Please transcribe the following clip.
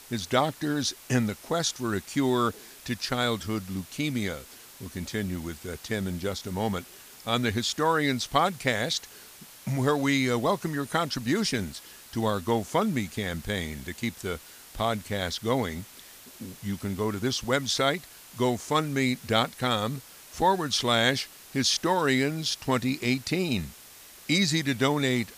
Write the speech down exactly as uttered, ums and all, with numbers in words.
his doctors, and the quest for a cure to childhood leukemia. We'll continue with uh, Tim in just a moment on the Historians Podcast, where we uh, welcome your contributions to our GoFundMe campaign to keep the podcast going. You can go to this website, gofundme.com forward slash historians 2018. Easy to donate